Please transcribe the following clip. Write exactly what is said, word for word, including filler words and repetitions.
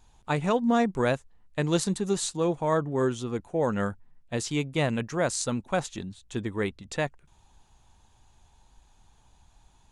I held my breath and listened to the slow, hard words of the coroner as he again addressed some questions to the great detective.